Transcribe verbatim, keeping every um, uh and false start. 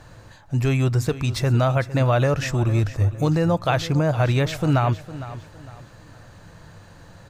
जो युद्ध से पीछे न हटने वाले और शूरवीर थे। उन दिनों काशी में हर्यश्व नाम